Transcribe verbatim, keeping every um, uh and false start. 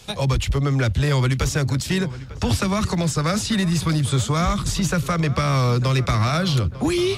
Oh bah tu peux même l'appeler, on va lui passer un coup de fil pour savoir comment ça va, s'il est disponible ce soir, si sa femme n'est pas dans les parages. Oui.